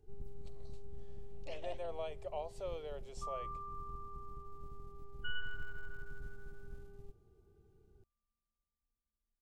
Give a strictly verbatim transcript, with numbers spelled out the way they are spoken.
And then they're like, also they're just like,